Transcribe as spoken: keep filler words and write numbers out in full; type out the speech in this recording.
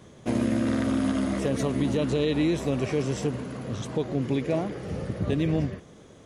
Sense els mitjans aeris, doncs això es, es pot complicar. Tenim un